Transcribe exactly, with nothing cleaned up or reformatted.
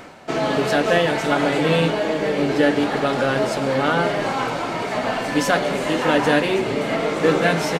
Objek wisata yang selama ini menjadi kebanggaan semua bisa dipelajari dengan